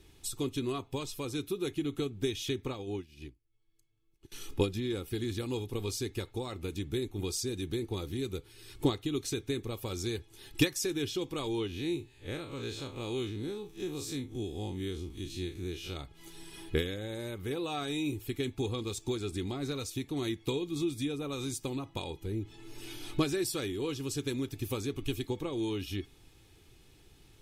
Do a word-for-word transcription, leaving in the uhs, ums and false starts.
Se continuar, posso fazer tudo aquilo que eu deixei para hoje. Bom dia, feliz dia novo para você que acorda de bem com você, de bem com a vida, com aquilo que você tem para fazer. O que é que você deixou para hoje, hein? É, para deixar para hoje mesmo? E você empurrou mesmo que tinha que deixar. É, vê lá, hein? Fica empurrando as coisas demais, elas ficam aí. Todos os dias elas estão na pauta, hein? Mas é isso aí. Hoje você tem muito o que fazer porque ficou para hoje.